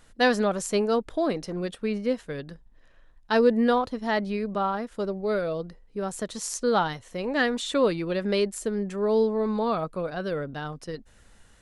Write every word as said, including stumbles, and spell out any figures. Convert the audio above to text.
There was not a single point in which we differed. I would not have had you by for the world. You are such a sly thing, I am sure you would have made some droll remark or other about it.